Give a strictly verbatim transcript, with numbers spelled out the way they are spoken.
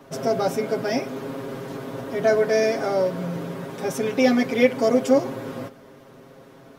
रास्तावासी एटा गोटे फैसिलिटी आम क्रिएट करूँ।